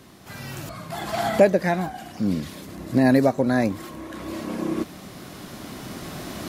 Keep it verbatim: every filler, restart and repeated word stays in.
tới từ khăn á. Ừ. Nè, đi ba con này.